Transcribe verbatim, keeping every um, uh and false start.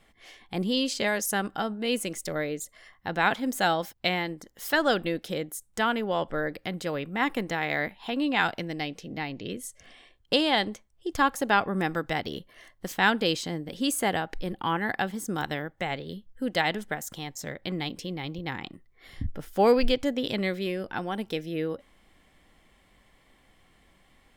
And he shares some amazing stories about himself and fellow New Kids Donnie Wahlberg and Joey McIntyre hanging out in the nineteen nineties. And he talks about Remember Betty, the foundation that he set up in honor of his mother, Betty, who died of breast cancer in nineteen ninety-nine. Before we get to the interview, I want to give you